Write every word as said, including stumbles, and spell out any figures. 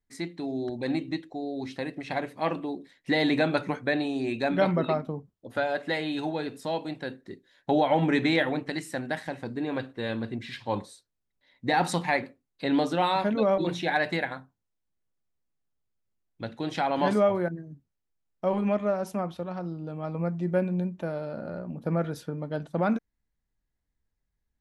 كسبت وبنيت بيتكو واشتريت مش عارف ارض، تلاقي اللي جنبك يروح بني جنبك جنبك على واللي... طول. فتلاقي هو يتصاب انت ت... هو عمر بيع وانت لسه مدخل، فالدنيا ما ت... ما تمشيش خالص. دي ابسط حاجه. المزرعه ما حلو قوي. تكونش على ترعه، ما تكونش على حلو مصرف. قوي يعني. اول مره اسمع بصراحه المعلومات دي، بان ان انت متمرس في المجال ده. طب عندك